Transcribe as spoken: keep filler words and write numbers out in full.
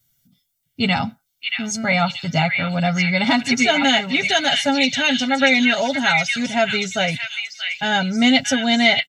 you know, mm-hmm. spray off the deck or whatever you're going to have to You've do. Done that. You've done that so many times. I remember in your old house, you would have these like um, minute to win it